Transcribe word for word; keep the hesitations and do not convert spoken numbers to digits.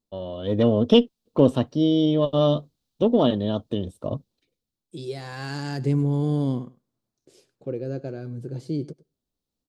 あーえ、でも結構先は、どこまで狙ってるんですか？いやー、でも、これがだから難しいと。